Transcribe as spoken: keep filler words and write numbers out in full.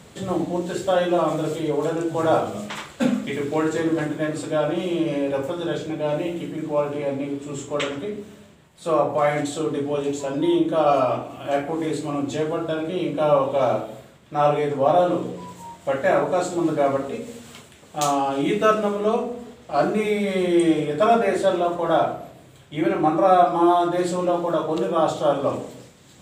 పూర్తి స్థాయిలో అందరికీ ఇవ్వడానికి కూడా ఇటు కోల్డ్ చైన్ మెయింటెనెన్స్ కానీ రెఫ్రిజరేషన్ కానీ కీపింగ్ క్వాలిటీ అన్నీ చూసుకోవడానికి సో పాయింట్స్ డిపాజిట్స్ అన్నీ ఇంకా యాక్టివిటీస్ మనం చేపట్టడానికి ఇంకా ఒక నాలుగైదు వారాలు పట్టే అవకాశం ఉంది. కాబట్టి ఈ తరుణంలో అన్ని ఇతర దేశాల్లో కూడా ఈవెన్ మన మా దేశంలో కూడా కొన్ని రాష్ట్రాల్లో